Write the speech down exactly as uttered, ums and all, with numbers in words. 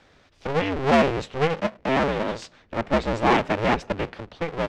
three ways, three areas in a person's life that he has to be completely